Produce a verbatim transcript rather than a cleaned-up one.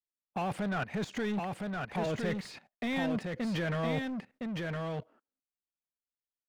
often on history, often on politics, history, and politics in general, and in general.